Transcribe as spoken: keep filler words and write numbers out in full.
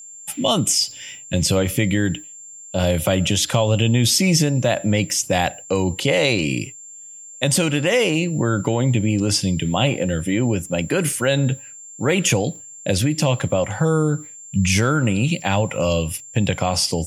months. And so I figured uh, if I just call it a new season, that makes that okay. And so today we're going to be listening to my interview with my good friend Rachel as we talk about her journey out of Pentecostal